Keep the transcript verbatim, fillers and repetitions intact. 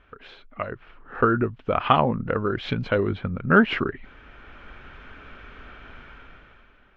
I've heard of the hound ever since I was in the nursery.